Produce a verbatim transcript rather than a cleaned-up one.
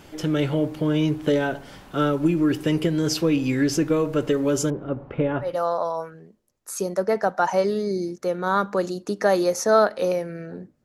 To my whole point that uh, we were thinking this way years ago, but there wasn't a path. Pero siento que capaz el tema política y eso... Eh,